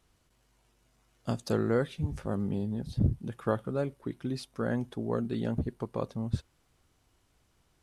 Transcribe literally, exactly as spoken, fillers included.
After lurking for a minute, the crocodile quickly sprang toward the young hippopotamus.